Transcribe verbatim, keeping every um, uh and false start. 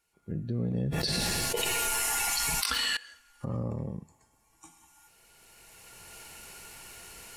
We're doing it. Um,